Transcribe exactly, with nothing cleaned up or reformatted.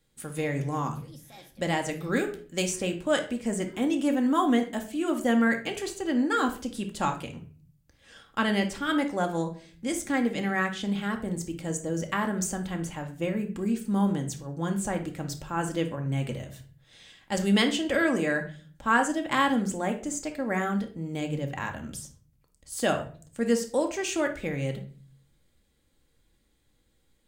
for very long. But as a group, they stay put because at any given moment, a few of them are interested enough to keep talking. On an atomic level, this kind of interaction happens because those atoms sometimes have very brief moments where one side becomes positive or negative. As we mentioned earlier, positive atoms like to stick around negative atoms. So, for this ultra short period,